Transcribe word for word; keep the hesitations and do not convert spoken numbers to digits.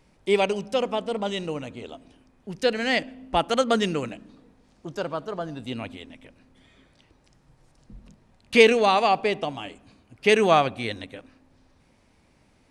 ඒවට උත්තර පත්‍ර බඳින්න ඕන කියලා. උත්තර නේ පත්‍රත් බඳින්න ඕන. උත්තර පත්‍ර බඳින්න තියනවා කියන එක. කෙරුවාව අපේ තමයි. කෙරුවාව කියන එක.